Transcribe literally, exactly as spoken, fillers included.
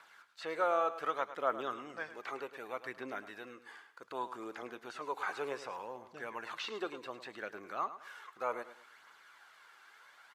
제가 들어갔더라면 네. 뭐 당대표가 되든 안 되든 또 그 당대표 선거 과정에서 네. 그야말로 혁신적인 정책이라든가 그다음에